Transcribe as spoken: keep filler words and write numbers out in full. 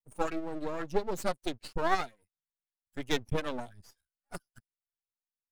forty-one yards. You almost have to try to get penalized.